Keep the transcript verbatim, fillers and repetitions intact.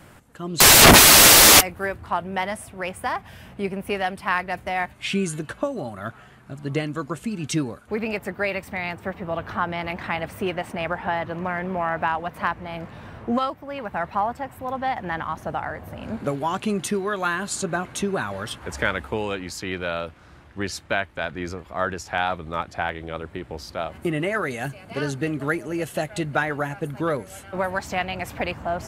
comes a group called Menace Racer. You can see them tagged up there. She's the co-owner of the Denver Graffiti Tour. We think it's a great experience for people to come in and kind of see this neighborhood and learn more about what's happening locally with our politics a little bit, and then also the art scene. The walking tour lasts about two hours. It's kind of cool that you see the respect that these artists have of not tagging other people's stuff. In an area that has been greatly affected by rapid growth. Where we're standing is pretty close